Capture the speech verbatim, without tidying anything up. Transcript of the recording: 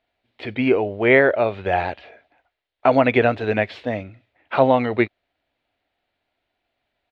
to be aware of that, I want to get on to the next thing. How long are we